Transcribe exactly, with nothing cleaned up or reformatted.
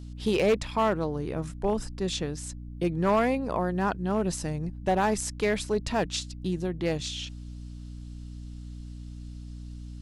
He ate heartily of both dishes, ignoring or not noticing that I scarcely touched either dish.